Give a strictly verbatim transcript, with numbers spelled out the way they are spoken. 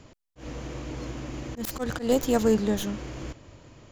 на сколько лет я выгляжу